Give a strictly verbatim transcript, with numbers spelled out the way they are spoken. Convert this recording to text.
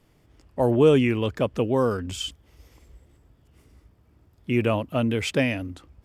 Or will you look up the words you don't understand?